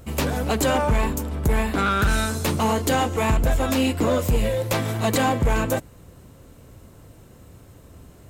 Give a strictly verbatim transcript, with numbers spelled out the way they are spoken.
Adabra, bra, adabra, but for me, coffee, adabra.